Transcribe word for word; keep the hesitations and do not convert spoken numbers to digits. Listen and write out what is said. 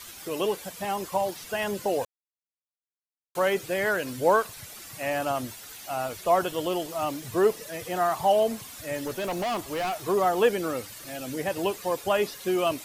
to a little town called Stanthorpe. Prayed there and worked, and um, uh, started a little um, group in our home. And within a month, we outgrew our living room, and um, we had to look for a place to um,